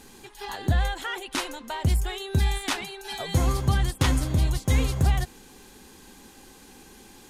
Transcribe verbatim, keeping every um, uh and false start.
I love how he keep my body screaming. A rude boy that's meant to me with street credit.